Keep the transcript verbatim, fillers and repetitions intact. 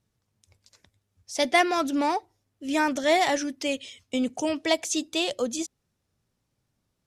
Cet amendement viendrait ajouter une complexité au dispositif.